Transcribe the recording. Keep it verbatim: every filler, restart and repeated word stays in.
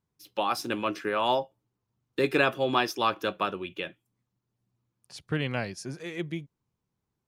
Boston and Montreal, they could have home ice locked up by the weekend. It's pretty nice. It'd be